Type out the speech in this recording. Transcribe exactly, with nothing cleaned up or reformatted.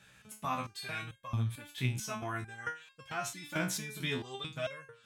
bottom ten, bottom fifteen, somewhere in there. The pass defense seems to be a little bit better,